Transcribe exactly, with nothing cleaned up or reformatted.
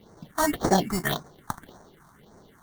I can't do that.